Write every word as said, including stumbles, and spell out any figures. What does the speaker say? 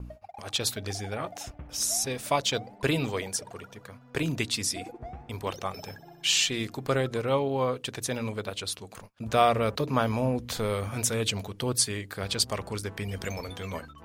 acestui deziderat se face prin voință politică, prin decizii importante. Și cu părere de rău, cetățenii nu ved acest lucru. Dar tot mai mult înțelegem cu toții că acest parcurs depinde în primul rând de noi.